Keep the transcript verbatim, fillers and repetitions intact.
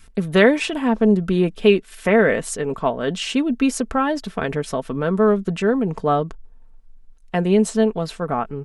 If there should happen to be a Kate Ferris in college, she would be surprised to find herself a member of the German club. And the incident was forgotten.